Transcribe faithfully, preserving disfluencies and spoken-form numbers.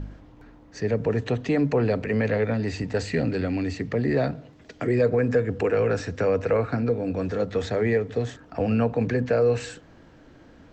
Será por estos tiempos la primera gran licitación de la municipalidad, habida cuenta que por ahora se estaba trabajando con contratos abiertos, aún no completados